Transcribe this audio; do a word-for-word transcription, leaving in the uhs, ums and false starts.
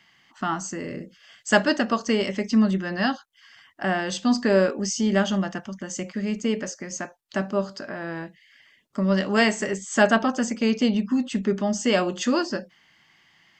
Enfin, c'est, ça peut t'apporter effectivement du bonheur. Euh, je pense que aussi l'argent, bah, t'apporte la sécurité parce que ça t'apporte, euh, comment dire, ouais, ça ça t'apporte la sécurité. Du coup, tu peux penser à autre chose.